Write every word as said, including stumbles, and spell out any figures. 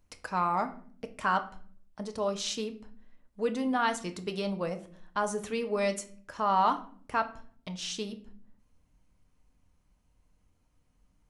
the car, a cup, and a toy sheep would do nicely to begin with, as the three words car, cup, and sheep